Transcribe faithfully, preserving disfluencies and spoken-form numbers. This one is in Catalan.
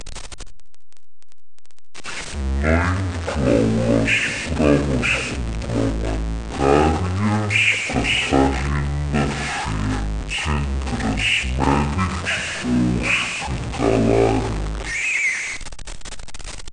No inclou les proves complementàries que s'hagin de fer en centres mèdics o hospitalaris.